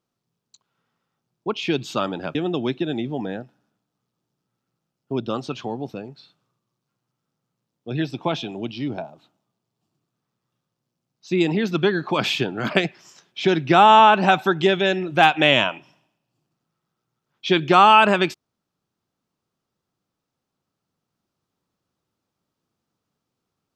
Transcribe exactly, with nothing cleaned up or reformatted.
What should Simon have given the wicked and evil man who had done such horrible things? Well, here's the question. Would you have? See, and here's the bigger question, right? Should God have forgiven that man? Should God have ex-